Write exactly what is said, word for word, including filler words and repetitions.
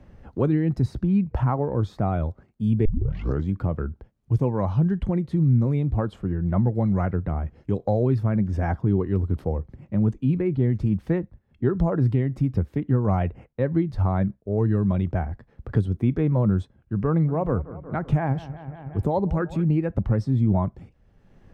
Whether you're into speed, power, or style, eBay throws you covered. With over one hundred twenty-two million parts for your number one ride or die, you'll always find exactly what you're looking for. And with eBay Guaranteed Fit, your part is guaranteed to fit your ride every time or your money back. Because with eBay Motors, you're burning rubber, not cash. With all the parts you need at the prices you want,